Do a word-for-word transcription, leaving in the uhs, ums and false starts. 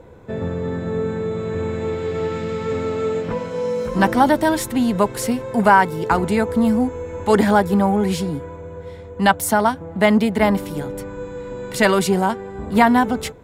Nakladatelství Voxy uvádí audioknihu Pod hladinou lží. Napsala Wendy Drenfield. Přeložila Jana Vlčková.